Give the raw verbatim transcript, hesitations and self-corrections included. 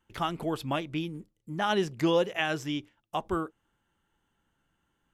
concourse might be not as good as the upper